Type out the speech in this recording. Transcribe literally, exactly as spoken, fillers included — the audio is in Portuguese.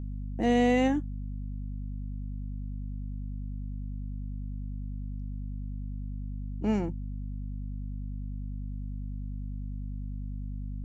É. Hum.